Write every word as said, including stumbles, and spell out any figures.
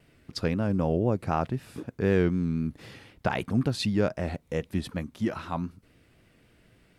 træner i Norge og Cardiff. Øhm, der er ikke nogen, der siger, at, at hvis man giver ham